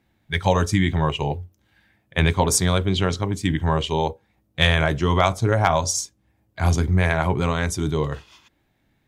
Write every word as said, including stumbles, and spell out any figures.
They called our T V commercial, and they called a Senior Life Insurance Company T V commercial, and I drove out to their house, and I was like, man, I hope they don't answer the door.